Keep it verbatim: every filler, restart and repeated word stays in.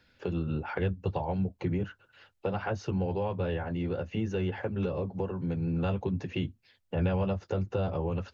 في الحاجات بتعمق كبير. فانا حاسس الموضوع بقى يعني بقى فيه زي حمل اكبر من اللي انا كنت فيه. يعني وانا في ثالثه او انا في